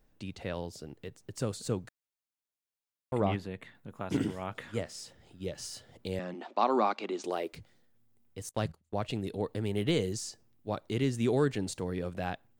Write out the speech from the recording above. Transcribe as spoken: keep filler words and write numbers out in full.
details, and it's it's so so good. The music, the classic rock. Yes, yes. And Bottle Rocket is like, it's like watching the, or I mean, it is what it is the origin story of that